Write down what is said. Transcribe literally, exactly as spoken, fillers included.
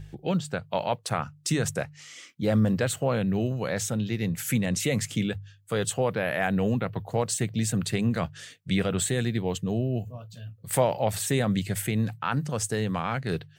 onsdag og optager tirsdag, jamen der tror jeg, Novo er sådan lidt en finansieringskilde, for jeg tror, der er nogen, der på kort sigt ligesom tænker, vi reducerer lidt i vores Novo, for at se, om vi kan finde andre steder i markedet,